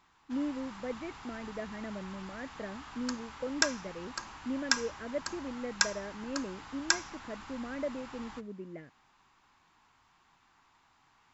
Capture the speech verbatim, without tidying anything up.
ನೀವು ಬಜೆಟ್ ಮಾಡಿದ ಹಣವನ್ನು ಮಾತ್ರ ನೀವು ಕೊಂಡೊಯ್ದರೆ ನಿಮಗೆ ಅಗತ್ಯವಿಲ್ಲದರ ಮೇಲೆ ಇನ್ನಷ್ಟು ಖರ್ಚು ಮಾಡಬೇಕೆನಿಸುವುದಿಲ್ಲ.